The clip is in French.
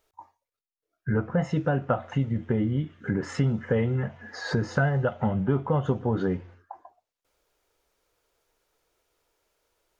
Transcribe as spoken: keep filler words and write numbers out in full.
Le principal parti du pays, le Sinn Féin, se scinde en deux camps opposés.